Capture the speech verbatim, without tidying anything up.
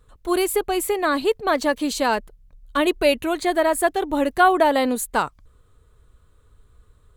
पुरेसे पैसे नाहीत माझ्या खिशात आणि पेट्रोलच्या दराचा तर भडका उडालाय नुसता.